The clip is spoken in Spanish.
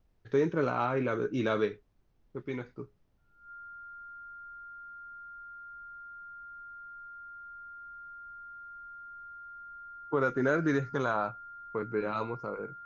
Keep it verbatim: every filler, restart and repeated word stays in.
Estoy entre la A y la B, y la B. ¿Qué opinas tú? Por atinar dirías que la A. Pues veamos a ver.